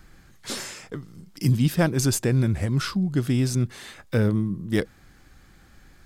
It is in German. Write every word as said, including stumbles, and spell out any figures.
Inwiefern ist es denn ein Hemmschuh gewesen? Ähm, wir